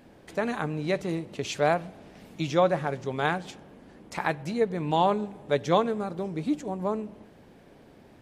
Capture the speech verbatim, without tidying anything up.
امنیت کشور، ایجاد هرج و مرج، تعدی به مال و جان مردم به هیچ عنوان